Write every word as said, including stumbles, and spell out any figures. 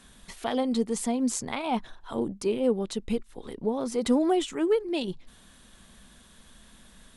Fell into the same snare. Oh dear, what a pitfall it was. It almost ruined me.